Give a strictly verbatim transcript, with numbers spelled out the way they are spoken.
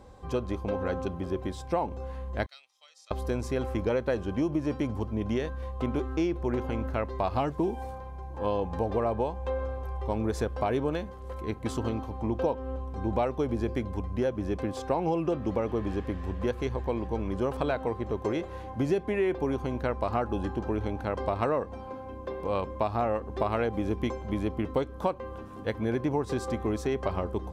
য'ত যিসমূহ ৰাজ্যত বিজেপি ষ্ট্ৰং একাংশই সাবষ্টেন্সিয়েল ফিগাৰ এটাই যদিও বিজেপিক ভোট নিদিয়ে কিন্তু এই পৰিসংখ্যাৰ পাহাৰটো বগৰাব কংগ্ৰেছে পাৰিবনে কিছু সংখ্যক লোকক দুবাৰকৈ বিজেপিক ভোট দিয়া বিজেপিৰ ষ্ট্ৰং হোল্ডত দুবাৰকৈ বিজেপিক ভোট দিয়া সেই সকল লোকক নিজৰ ফালে আকৰ্ষিত কৰি বিজেপিৰ এই পৰিসংখ্যাৰ পাহাৰটো যিটো পৰিসংখ্যাৰ পাহাৰৰ পাহাৰ পাহাৰে বিজেপিক বিজেপিৰ পক্ষত এক নেৰেটিভৰ সৃষ্টি কৰিছে এই পাহাৰটো